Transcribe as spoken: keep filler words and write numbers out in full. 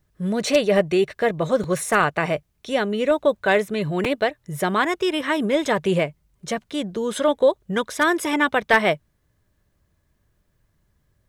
मुझे यह देख कर बहुत गुस्सा आता है कि अमीरों को कर्ज में होने पर ज़मानती रिहाई मिल जाती है, जबकि दूसरों को नुकसान सहना पड़ता है।